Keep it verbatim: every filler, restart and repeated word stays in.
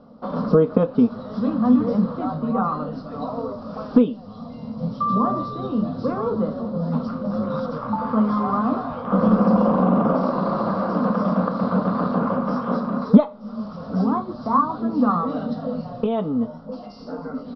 three fifty. three hundred fifty dollars. C. One C. Where is it? Place one. Yes. One thousand dollars. N.